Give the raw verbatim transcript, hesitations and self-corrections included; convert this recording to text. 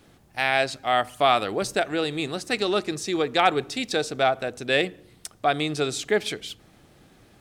as our Father. What's that really mean? Let's take a look and see what God would teach us about that today by means of the Scriptures.